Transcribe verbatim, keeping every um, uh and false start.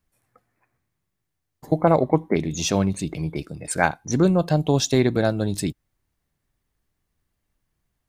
ここから起こっている事象について見ていくんですが、自分の担当しているブランドについて